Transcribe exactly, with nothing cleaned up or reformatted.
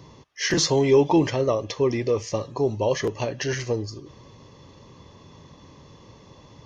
师从由共产党脱离的反共保守派知识分子。